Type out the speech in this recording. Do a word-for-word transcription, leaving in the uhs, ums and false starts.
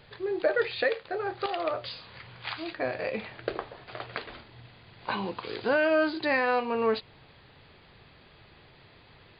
I'm in better shape than I thought. Okay. I'll glue those down when we're